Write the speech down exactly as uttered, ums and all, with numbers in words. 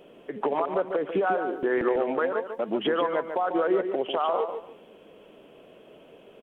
el comando especial de los bomberos me pusieron el patio ahí esposado.